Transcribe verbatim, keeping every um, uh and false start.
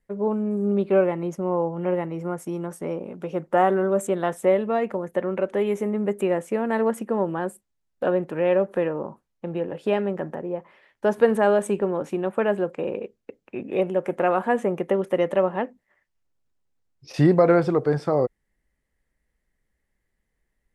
algún microorganismo o un organismo así, no sé, vegetal o algo así en la selva y como estar un rato ahí haciendo investigación, algo así como más aventurero, pero en biología me encantaría. ¿Tú has pensado así como si no fueras lo que, en lo que trabajas, en qué te gustaría trabajar? Sí, varias veces lo he pensado.